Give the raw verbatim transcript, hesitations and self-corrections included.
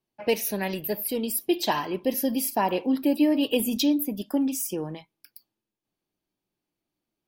personalizzazioni speciali per soddisfare ulteriori esigenze di connessione.